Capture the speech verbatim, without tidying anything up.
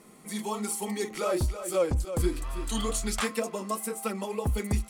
Sie wollen es von mir gleich sein, dick. Du lutsch nicht dick, aber machst jetzt dein Maul auf, wenn nicht